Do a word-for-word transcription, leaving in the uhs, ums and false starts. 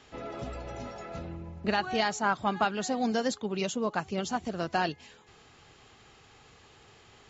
Gracias a Juan Pablo segundo descubrió su vocación sacerdotal.